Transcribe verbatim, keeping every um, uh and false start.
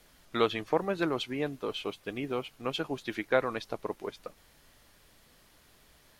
Los informes de los vientos sostenidos no se justificaron esta propuesta.